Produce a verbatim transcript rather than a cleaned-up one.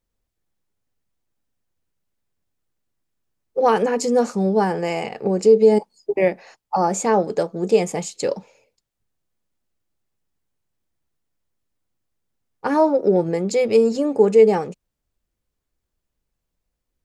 哇，那真的很晚嘞，我这边是呃下午的五点三十九。啊，我们这边英国这两天